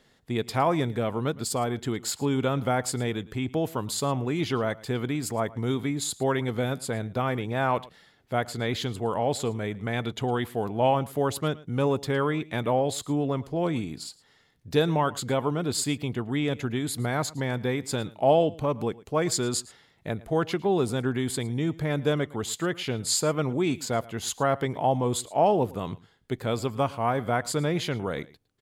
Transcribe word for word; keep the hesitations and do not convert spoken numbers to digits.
The Italian government decided to exclude unvaccinated people from some leisure activities like movies, sporting events, and dining out. Vaccinations were also made mandatory for law enforcement, military, and all school employees. Denmark's government is seeking to reintroduce mask mandates in all public places, and Portugal is introducing new pandemic restrictions seven weeks after scrapping almost all of them because of the high vaccination rate.